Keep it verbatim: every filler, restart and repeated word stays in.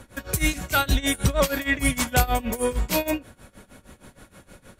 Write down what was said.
काली गोरड़ी लामो